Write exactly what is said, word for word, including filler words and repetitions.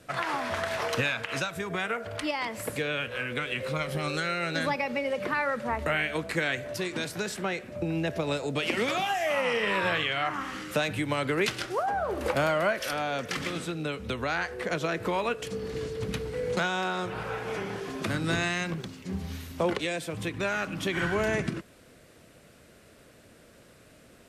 Yeah, does that feel better? Yes. Good, and you've got your claps on there, and then... It's like I've been to the chiropractor. Right, okay, take this. This might nip a little, but you're... Hey, there you are. Thank you, Marguerite. Woo! All right, uh, put those in the, the rack, as I call it. Um, and then... Oh, yes, I'll take that and take it away.